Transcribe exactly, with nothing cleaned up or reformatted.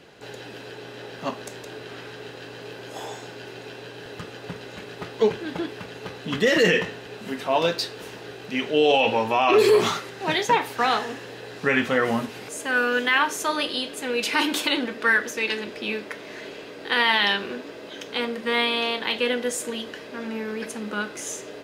Oh. Oh. You did it! We call it the Orb of Ozma. What is that from? Ready Player One. So now Sully eats and we try and get him to burp so he doesn't puke. Um, and then I get him to sleep. I'm gonna read some books.